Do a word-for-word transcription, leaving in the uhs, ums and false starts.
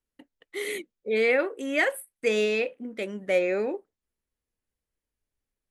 Eu ia ser, entendeu?